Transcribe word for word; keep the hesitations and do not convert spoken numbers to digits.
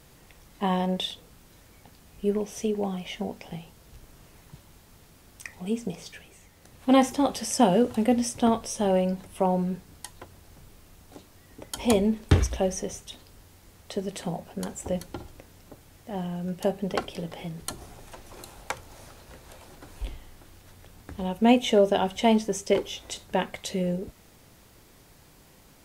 and you will see why shortly. All these mysteries. When I start to sew, I'm going to start sewing from the pin that's closest to the top, and that's the um, perpendicular pin. And I've made sure that I've changed the stitch to back to